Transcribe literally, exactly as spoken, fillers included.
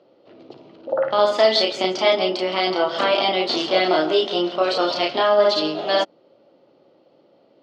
All subjects intending to handle high-energy gamma leaking portal technology must